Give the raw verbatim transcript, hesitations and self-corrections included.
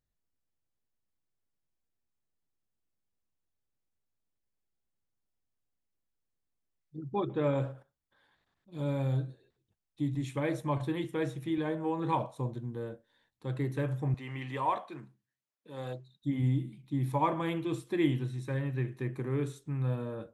Ja, gut, äh, äh, die, die Schweiz macht ja nicht, weil sie viele Einwohner hat, sondern äh, da geht es einfach um die Milliarden. Äh, die, die Pharmaindustrie, das ist eine der, der größten. Äh,